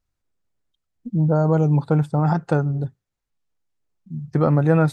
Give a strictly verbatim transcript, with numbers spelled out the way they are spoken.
ده بلد مختلف تماما، حتى ال- بتبقى مليانة